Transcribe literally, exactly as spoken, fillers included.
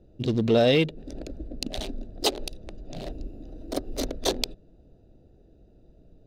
to the blade.